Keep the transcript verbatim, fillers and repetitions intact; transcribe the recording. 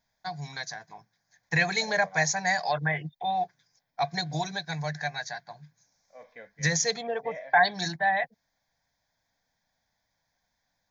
घूमना चाहता हूँ। ट्रेवलिंग मेरा पैशन है और मैं इसको अपने गोल में कन्वर्ट करना चाहता हूँ। ओके ओके जैसे भी मेरे को टाइम मिलता है